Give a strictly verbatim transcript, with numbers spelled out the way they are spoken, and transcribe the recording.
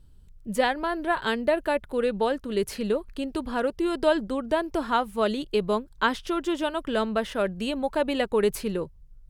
জার্মানরা undercut করে বল তুলেছিল, কিন্তু ভারতীয় দল দুর্দান্ত হাফ ভলি এবং আশ্চর্যজনক লম্বা শট দিয়ে মোকাবিলা করেছিল।